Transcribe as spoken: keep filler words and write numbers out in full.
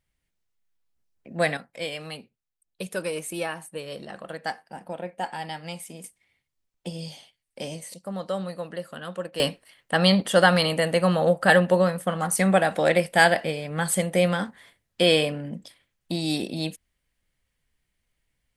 Bueno, eh, me- esto que decías de la correcta, la correcta anamnesis eh, es como todo muy complejo, ¿no? Porque también yo también intenté como buscar un poco de información para poder estar eh, más en tema. em, y,